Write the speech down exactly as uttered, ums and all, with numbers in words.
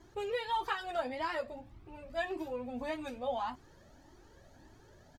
มึงช่วยเข้าข้างกูหน่อยไม่ได้เหรอกูมึงเพื่อนกูกูเพื่อนมึงปะวะ